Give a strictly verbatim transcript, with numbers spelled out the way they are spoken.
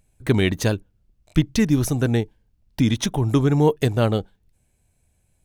മേടിച്ചാൽ പിറ്റേ ദിവസം തന്നെ തിരിച്ചു കൊണ്ടുവരുമോ എന്നാണ്